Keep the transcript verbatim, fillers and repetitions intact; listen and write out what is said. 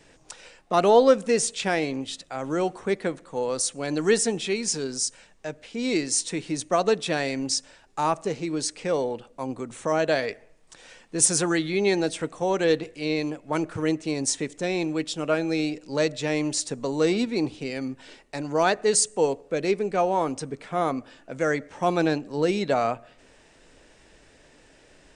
But all of this changed uh, real quick, of course, when the risen Jesus appears to his brother James after he was killed on Good Friday. This is a reunion that's recorded in First Corinthians fifteen, which not only led James to believe in him and write this book, but even go on to become a very prominent leader